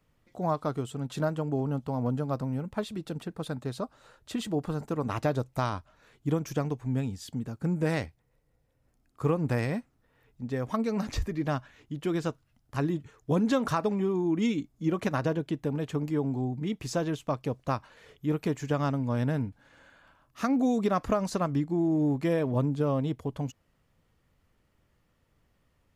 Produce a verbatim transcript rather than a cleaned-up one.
공학과 교수는 지난 정부 오 년 동안 원전 가동률은 팔십이 점 칠 퍼센트에서 칠십오 퍼센트로 낮아졌다. 이런 주장도 분명히 있습니다. 근데 그런데 이제 환경단체들이나 이쪽에서 달리 원전 가동률이 이렇게 낮아졌기 때문에 전기요금이 비싸질 수밖에 없다. 이렇게 주장하는 거에는 한국이나 프랑스나 미국의 원전이 보통